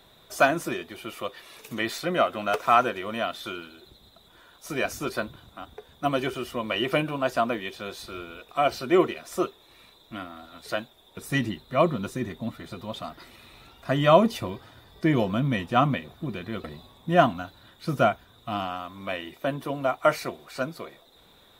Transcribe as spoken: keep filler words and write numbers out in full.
三次，也就是说每十秒钟呢，它的流量是四点四帧啊。那么就是说每一分钟呢，相当于是是二十六点四嗯升。C T 标准的 C T 供水是多少？它要求对我们每家每户的这个量呢，是在啊、呃、每分钟的二十五升左右。